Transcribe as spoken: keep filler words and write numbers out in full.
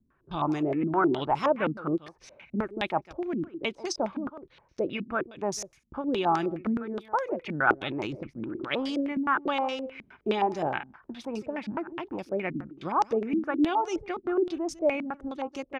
common and normal to have those hooks, and it's like a pulley. It's just a hook that you put this pulley on to bring your furniture up, and they used to bring grain in that way. And uh, I was thinking, gosh, I'd, I'd be afraid I'd be dropping. And he's like, no, they still do it to this day. That's how they get their